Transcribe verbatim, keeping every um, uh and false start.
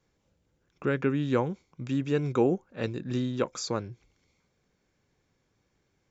Gregory Yong Vivien Goh and Lee Yock Suan